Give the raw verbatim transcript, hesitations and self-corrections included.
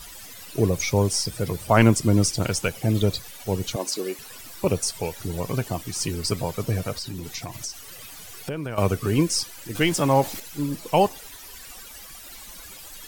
Olaf Scholz, the federal finance minister, as their candidate for the chancellery, but it's folklore, they can't be serious about it, they have absolutely no chance. Then there are the Greens. The Greens are now out